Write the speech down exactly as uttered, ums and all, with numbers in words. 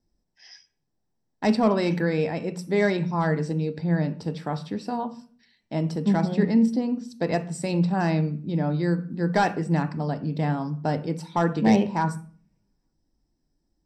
I totally agree. I, it's very hard as a new parent to trust yourself and to trust mm-hmm. your instincts, but at the same time, you know, your your gut is not going to let you down, but it's hard to right. get past